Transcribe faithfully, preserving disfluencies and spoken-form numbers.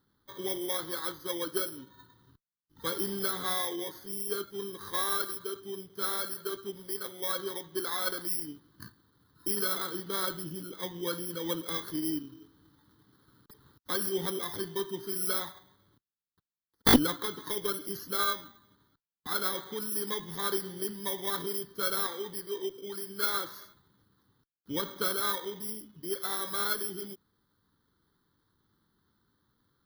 تقوى الله عز وجل، فإنها وصية خالدة تالدة من الله رب العالمين إلى عباده الأولين والآخرين. أيها الأحبة في الله، لقد قضى الإسلام على كل مظهر من مظاهر التلاعب بعقول الناس والتلاعب بآمالهم